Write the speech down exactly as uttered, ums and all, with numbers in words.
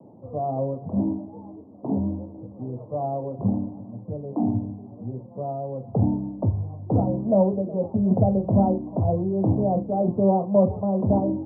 forward, get forward, tell it, get forward. Right now they get easily fight. I hear me, I try to have much my time.